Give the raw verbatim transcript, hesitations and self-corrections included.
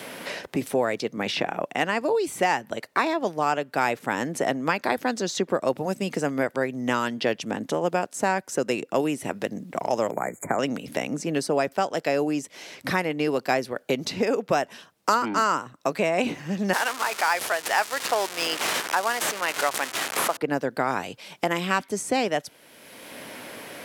before I did my show. And I've always said, like, I have a lot of guy friends, and my guy friends are super open with me because I'm very non-judgmental about sex. So they always have been all their lives telling me things, you know, so I felt like I always kind of knew what guys were into, but Uh-uh, okay? None of my guy friends ever told me, I want to see my girlfriend fuck another guy. And I have to say, that's